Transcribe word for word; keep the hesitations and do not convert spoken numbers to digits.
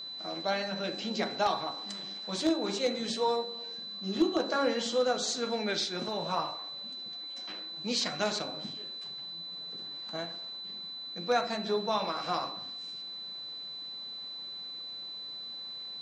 啊，我们刚才会听讲到哈，我所以我现在就是说，你如果当人说到侍奉的时候哈，你想到什么？啊，你不要看周报嘛哈。